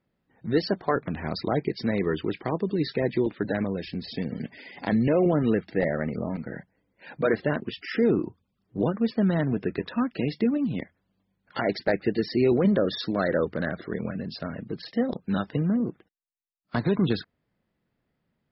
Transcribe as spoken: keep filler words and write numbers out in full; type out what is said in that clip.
This apartment house, like its neighbors, was probably scheduled for demolition soon, and no one lived there any longer. But if that was true, what was the man with the guitar case doing here? I expected to see a window slide open after he went inside, but still, nothing moved. I couldn't just